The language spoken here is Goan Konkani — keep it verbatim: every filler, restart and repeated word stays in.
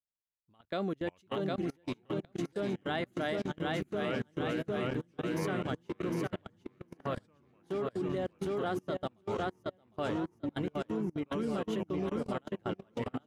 म्हाका म्हज्या chicken chicken dry fry dry fry dry fry मिरसांग मातशी कमी हय चड उरल्यार चड त्रास जाता त्रास जाता हय आनी तितून मिठूय मातशें कमी प्रमाणांत घालपाचें